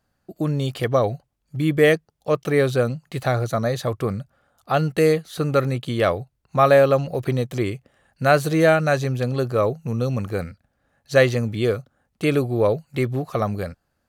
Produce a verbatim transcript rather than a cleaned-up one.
उननि खेबाव विवेक अत्रेयजों दिथाहोजानाय सावथुन अंते सुंदरनिकीआव मालयालम अभिनेत्री नाज़रिया नज़ीमजों लोगोआव नुनो मोनगोन, जायजों बियो तेलुगुआव देब्यु खालामगोन।